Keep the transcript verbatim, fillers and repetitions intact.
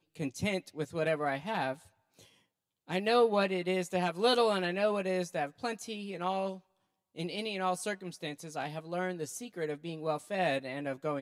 content with whatever I have. I know what it is to have little, and I know what it is to have plenty. In all, in any and all circumstances, I have learned the secret of being well fed and of going